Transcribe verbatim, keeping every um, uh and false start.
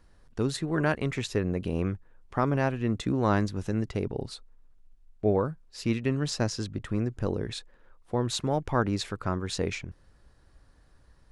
Those who were not interested in the game promenaded in two lines within the tables, or, seated in recesses between the pillars, formed small parties for conversation.